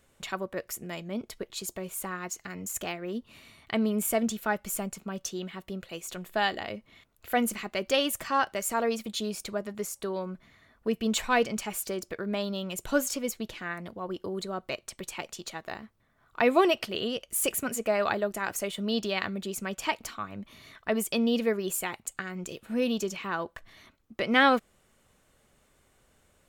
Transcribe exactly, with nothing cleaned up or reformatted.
travel books at the moment, which is both sad and scary, and means seventy-five percent of my team have been placed on furlough. Friends have had their days cut, their salaries reduced to weather the storm. We've been tried and tested, but remaining as positive as we can while we all do our bit to protect each other. Ironically, six months ago I logged out of social media and reduced my tech time. I was in need of a reset and it really did help. But now